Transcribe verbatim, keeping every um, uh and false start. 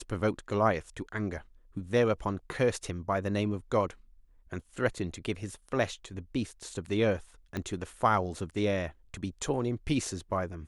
provoked Goliath to anger, who thereupon cursed him by the name of God, and threatened to give his flesh to the beasts of the earth, and to the fowls of the air, to be torn in pieces by them.